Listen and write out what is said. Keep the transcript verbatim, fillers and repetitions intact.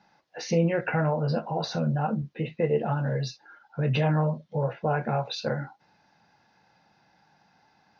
A senior colonel is also not befitted honors of a general or flag officer.